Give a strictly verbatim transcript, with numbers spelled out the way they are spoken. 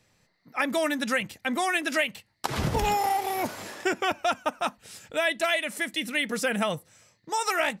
I'm going in the drink. I'm going in the drink. Oh! I died at fifty-three percent health. Mother of